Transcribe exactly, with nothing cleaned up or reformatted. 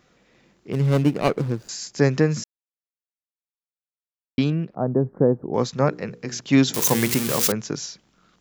In handing out her sentence, being under stress was not an excuse for committing the offences.